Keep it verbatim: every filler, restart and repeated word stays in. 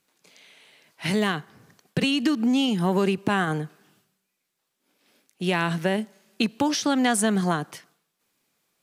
Hľa, prídu dni, hovorí Pán, Jahve, i pošlem na zem hlad.